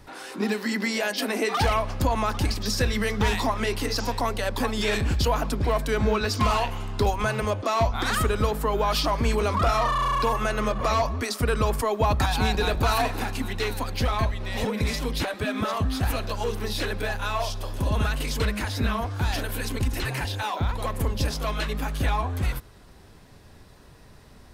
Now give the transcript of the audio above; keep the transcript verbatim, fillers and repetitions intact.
Need a re-re, I ain't tryna hit y'all. Put on my kicks with the silly ring ring. Can't make hits if I can't get a penny in. So I had to go after doing more or less mouth. Don't man them about, bitch for the low for a while, shout me while I'm bout. Don't man them about, bitch for the low for a while, catch me in the about. Pack every day, fuck drought. Whole niggas still chat bare mouth. Flood the O's, been shelling bare out. Put on my kicks with the cash now. Tryna flex, make it take the cash out. Grab from Chester, Manny Pacquiao.